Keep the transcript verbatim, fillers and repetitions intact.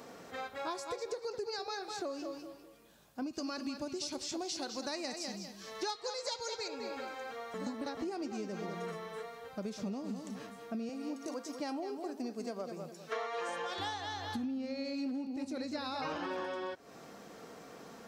আজ থেকে যখন তুমি আমার সই, আমি তোমার বিপদে সবসময় সর্বদাই আছি। যখনই যা বলবেন রাতেই আমি দিয়ে দেবো। তবে শোনো, আমি এই মুহূর্তে বলছি কেমন করে তুমি পূজা পাবে। তুমি এই মুহূর্তে চলে যাও।